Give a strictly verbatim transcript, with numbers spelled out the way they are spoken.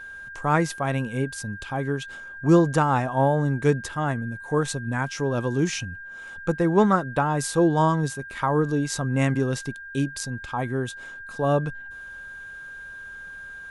Prize-fighting apes and tigers will die all in good time in the course of natural evolution, but they will not die so long as the cowardly, somnambulistic apes and tigers club